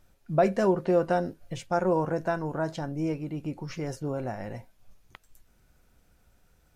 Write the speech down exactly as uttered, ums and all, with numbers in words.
Baita urteotan esparru horretan urrats handiegirik ikusi ez duela ere.